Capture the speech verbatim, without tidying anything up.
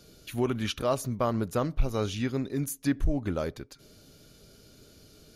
wurde die Straßenbahn mitsamt Passagieren ins Depot geleitet.